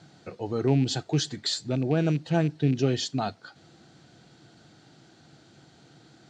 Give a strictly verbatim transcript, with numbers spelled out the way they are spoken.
of a room's acoustics than when I'm trying to enjoy a snack.